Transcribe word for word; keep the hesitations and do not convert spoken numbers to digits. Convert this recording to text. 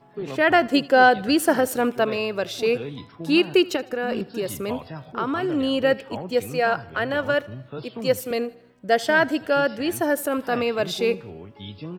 षडधिक-द्विसहस्रं तमे वर्षे कीर्तिचक्र इत्यस्मिन् अमल् नीरद् इत्यस्य अनवर् इत्यस्मिन् दशाधिक-द्विसहस्रं तमे वर्षे